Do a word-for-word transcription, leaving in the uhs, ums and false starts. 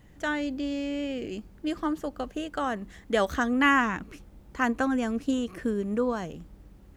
ใจดีมีความสุขกับพี่ก่อนเดี๋ยวครั้งหน้าทันต้องเลี้ยงพี่คืนด้วย